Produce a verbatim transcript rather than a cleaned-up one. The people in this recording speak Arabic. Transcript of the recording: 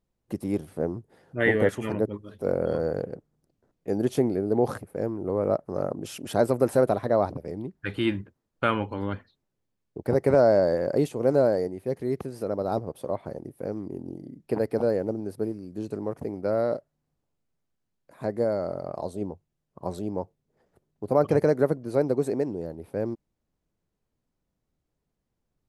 كتير، فاهم. ايوه ممكن ايوه اشوف فاهمك حاجات والله. انريتشنج لمخي، فاهم، اللي هو لا انا مش مش عايز افضل ثابت على حاجه واحده، فاهمني. اكيد فاهمك والله. وكده كده اي شغلانه يعني فيها كرييتيفز انا بدعمها بصراحه، يعني فاهم، يعني كده كده يعني انا بالنسبه لي الديجيتال ماركتنج ده حاجه عظيمه، عظيمه. وطبعا كده كده الجرافيك ديزاين ده جزء منه، يعني فاهم.